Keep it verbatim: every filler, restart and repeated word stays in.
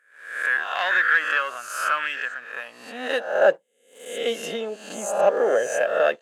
All the great deals on so many different things. eighteen piece Tupperware set for like